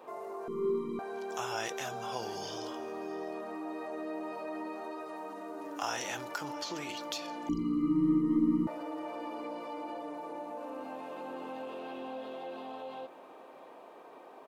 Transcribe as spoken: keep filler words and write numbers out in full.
I am whole. I am complete.